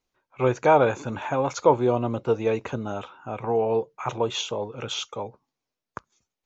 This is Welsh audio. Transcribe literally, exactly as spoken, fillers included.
Roedd Gareth yn hel atgofion am y dyddiau cynnar, a'r rôl arloesol yr ysgol.